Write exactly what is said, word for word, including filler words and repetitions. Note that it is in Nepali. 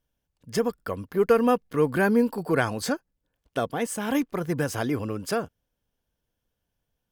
जब कम्प्युटरमा प्रोग्रामिङको कुरा आउँछ, तपाईँ साह्रै प्रतिभाशाली हुनुहुन्छ!